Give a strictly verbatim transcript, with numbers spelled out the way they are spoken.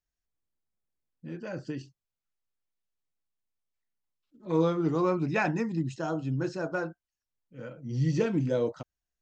Nedense işte, olabilir olabilir. Yani ne bileyim işte abicim, mesela ben e, yiyeceğim illa o